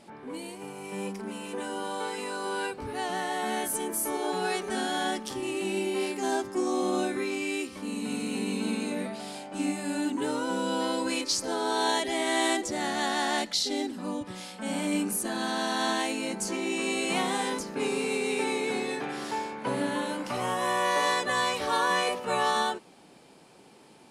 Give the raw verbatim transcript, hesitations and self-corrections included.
Make me know your presence, Lord, the King of glory here. You know each thought and action, hope, anxiety, and fear. How can I hide from